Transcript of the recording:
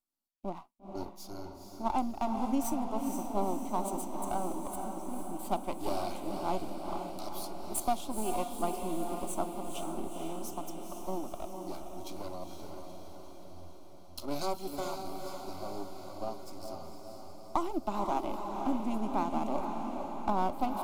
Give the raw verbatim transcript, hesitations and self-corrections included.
Yeah. That says... Well, and, and releasing a book is a whole process of its own. It's completely separate from yeah. actually writing it. Absolutely. Especially if, like me, with a self-publishing group, you're responsible for all of it. Yeah, which you don't have to do. I mean, how have you found the whole marketing side? I'm bad at it. I'm really bad at it. Uh, thankfully,